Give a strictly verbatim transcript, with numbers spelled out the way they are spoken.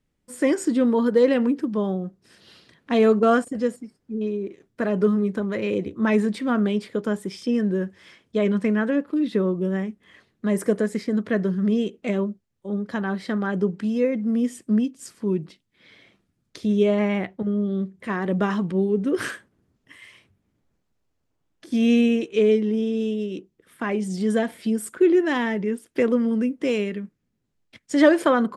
O senso de humor dele é muito bom. Aí eu gosto de assistir pra dormir também ele. Mas ultimamente que eu tô assistindo, e aí não tem nada a ver com o jogo, né? Mas o que eu tô assistindo pra dormir é um, um canal chamado Beard Meets Meets Food, que é um cara barbudo que ele faz desafios culinários pelo mundo inteiro. Você já ouviu falar no